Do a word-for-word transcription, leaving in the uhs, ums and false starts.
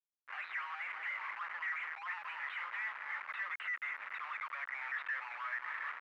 Like your wife that wasn't there before having children? Which have a kid to only go back and understand why